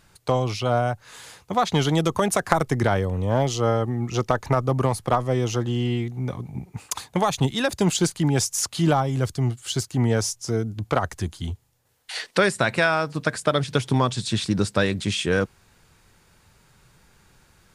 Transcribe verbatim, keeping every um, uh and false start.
to, że no właśnie, że nie do końca karty grają, nie? Że, że tak na dobrą sprawę, jeżeli... No, no właśnie, ile w tym wszystkim jest skilla, ile w tym wszystkim jest y, praktyki? To jest tak, ja tu tak staram się też tłumaczyć, jeśli dostaję gdzieś